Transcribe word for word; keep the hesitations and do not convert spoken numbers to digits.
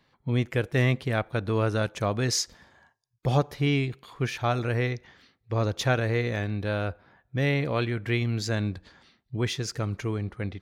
उम्मीद करते हैं कि आपका दो हज़ार चौबीस बहुत ही खुशहाल रहे, बहुत अच्छा रहे, and may all your dreams and wishes come true in twenty